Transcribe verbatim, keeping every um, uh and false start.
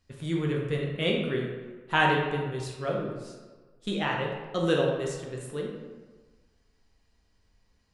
If you would have been angry had it been Miss Rose, he added, a little mischievously.